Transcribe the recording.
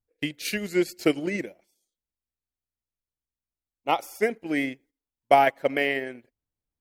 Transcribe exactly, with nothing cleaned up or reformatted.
he chooses to lead us, not simply by command